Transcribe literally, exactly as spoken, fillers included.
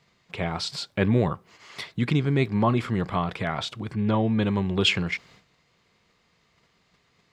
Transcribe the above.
podcasts, and more. You can even make money from your podcast with no minimum listenership.